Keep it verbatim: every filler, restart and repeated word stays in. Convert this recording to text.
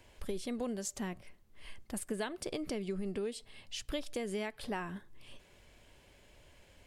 Gespräch im Bundestag. Das gesamte Interview hindurch spricht er sehr klar.